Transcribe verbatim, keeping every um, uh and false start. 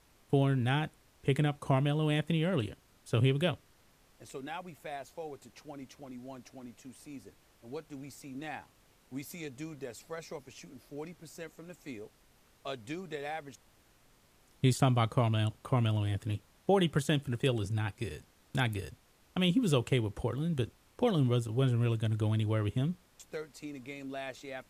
for not picking up Carmelo Anthony earlier. So here we go. And so now we fast forward to twenty twenty-one twenty-two season. And what do we see now? We see a dude that's fresh off of shooting forty percent from the field, a dude that averaged. He's talking about Carmelo, Carmelo Anthony. forty percent from the field is not good. Not good. I mean, he was okay with Portland, but Portland was, wasn't really going to go anywhere with him. thirteen a game last year after